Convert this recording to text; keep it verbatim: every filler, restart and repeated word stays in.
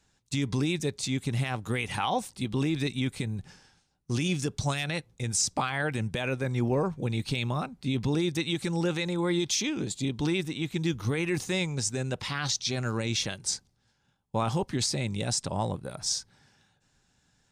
Do you believe that you can have great health? Do you believe that you can leave the planet inspired and better than you were when you came on? Do you believe that you can live anywhere you choose? Do you believe that you can do greater things than the past generations? Well, I hope you're saying yes to all of this.